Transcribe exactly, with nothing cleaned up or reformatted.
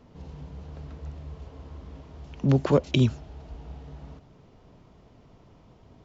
буква И.